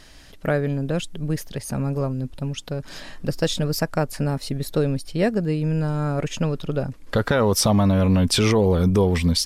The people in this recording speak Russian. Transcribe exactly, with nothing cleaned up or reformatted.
Правильно, да, что быстрость самое главное, потому что достаточно высока цена в себестоимости ягоды именно ручного труда. Какая вот самая, наверное, тяжелая должность